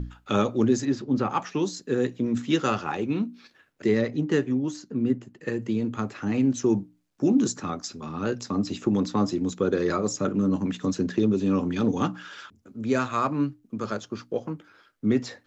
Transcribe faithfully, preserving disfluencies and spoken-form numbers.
Und es ist unser Abschluss im Viererreigen der Interviews mit den Parteien zur Bundestagswahl zwanzig fünfundzwanzig. Ich muss bei der Jahreszeit immer noch mich konzentrieren, wir sind ja noch im Januar. Wir haben bereits gesprochen mit